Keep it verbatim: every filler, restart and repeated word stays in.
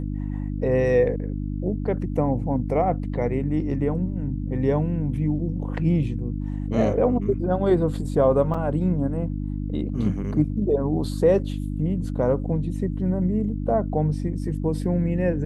É, o Capitão Von Trapp, cara, ele, ele é um, ele é um viúvo rígido. É, é um, Uhum, é um ex-oficial da Marinha, né? E que uhum. cria os sete filhos, cara, com disciplina militar, como se, se fosse um mini